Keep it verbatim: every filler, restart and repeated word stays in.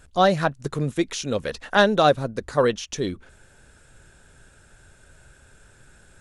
I had the conviction of it, and I've had the courage too.